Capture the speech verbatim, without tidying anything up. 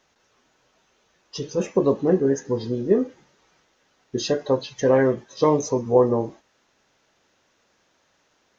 "Czy coś podobnego jest możliwym?" wyszeptał, przecierając drżącą dłonią.